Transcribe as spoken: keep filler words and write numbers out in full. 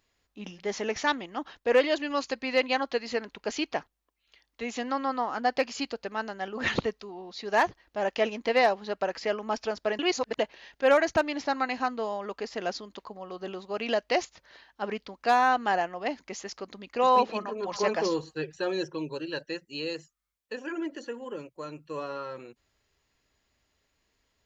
y des el examen, ¿no? Pero ellos mismos te piden, ya no te dicen en tu casita. Te dicen, no, no, no, andate aquícito, te mandan al lugar de tu ciudad para que alguien te vea, o sea, para que sea lo más transparente. Pero ahora también están manejando lo que es el asunto como lo de los gorila test, abrir tu cámara, ¿no ves? Que estés con tu micrófono, por si acaso. Exámenes con gorila test y es, es realmente seguro en cuanto a